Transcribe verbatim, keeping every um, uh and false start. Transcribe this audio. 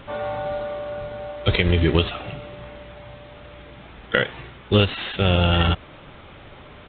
Okay, maybe it was. Alright, let's, uh...